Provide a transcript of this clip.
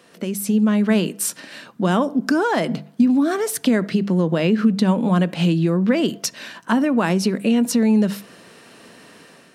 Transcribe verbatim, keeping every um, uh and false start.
They see my rates. Well, good. You want to scare people away who don't want to pay your rate. Otherwise, you're answering the